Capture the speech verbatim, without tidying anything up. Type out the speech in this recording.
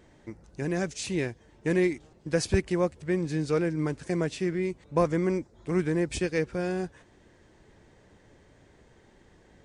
يعني هف چیه يعني دەستپێکی وەکت بین زنجۆلە منطقەی ماچێبی باوێ من ڕوودەنێ پشێ قێپە